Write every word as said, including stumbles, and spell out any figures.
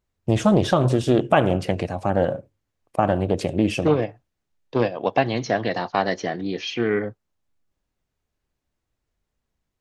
你说你上次是半年前给他发的发的那个简历是吗？对，对，我半年前给他发的简历是